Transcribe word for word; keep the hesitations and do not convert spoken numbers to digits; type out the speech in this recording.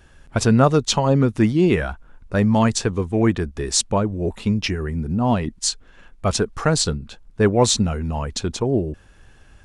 At another time of the year, they might have avoided this by walking during the night, but at present there was no night at all.